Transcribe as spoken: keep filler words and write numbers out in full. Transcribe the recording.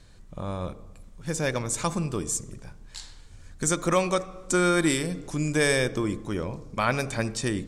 어, 회사에 가면 사훈도 있습니다. 그래서 그런 것들이 군대도 있고요. 많은 단체에